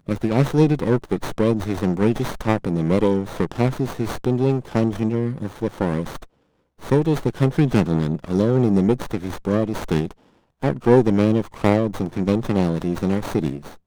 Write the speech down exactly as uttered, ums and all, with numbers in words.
Like the isolated oak that spreads his umbrageous top in the meadow surpasses his spindling congener of the forest, so does the country gentleman, alone in the midst of his broad estate, outgrow the man of crowds and conventionalities in our cities.